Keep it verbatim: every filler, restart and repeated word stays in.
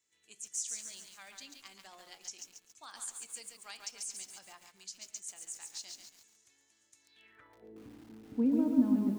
It's extremely encouraging and validating. Plus, it's a great testament of our commitment to satisfaction. We love knowing the